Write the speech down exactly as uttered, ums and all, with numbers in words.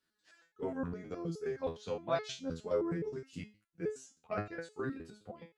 go over and leave those. They help so much. And that's why we're able to keep this podcast free at this point.